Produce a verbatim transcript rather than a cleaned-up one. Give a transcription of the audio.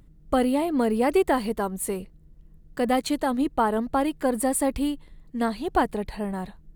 पर्याय मर्यादित आहेत आमचे! कदाचित आम्ही पारंपरिक कर्जासाठी नाही पात्र ठरणार.